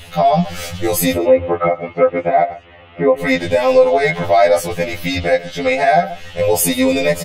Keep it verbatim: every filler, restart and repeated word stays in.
com. You'll see the link for Custom Surface app. Feel free to download away, provide us with any feedback that you may have, and we'll see you in the next